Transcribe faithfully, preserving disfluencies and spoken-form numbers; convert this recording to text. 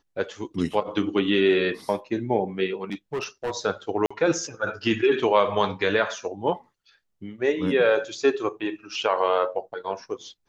Là, tu, tu Oui. pourras te débrouiller tranquillement. Mais honnêtement, je pense un tour local, ça va te guider, tu auras moins de galères sûrement. Mais Ouais. euh, tu sais, tu vas payer plus cher euh, pour pas grand-chose.